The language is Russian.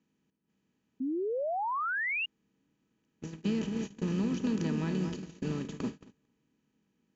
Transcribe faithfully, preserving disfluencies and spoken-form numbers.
сбер что нужно для маленьких сыночков